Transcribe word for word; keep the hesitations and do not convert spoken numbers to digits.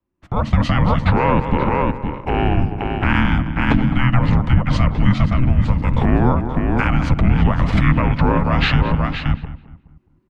First thing I was like, drugs, drugs, oh, and, and, and I was reporting to some police of the news of the core, and it's supposed to be like a female drug rush, rush.